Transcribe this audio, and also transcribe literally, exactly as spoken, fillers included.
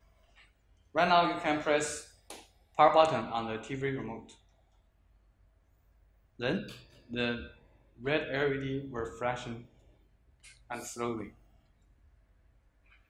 Right now you can press power button on the T V remote. Then the red L E D will flash and slowly.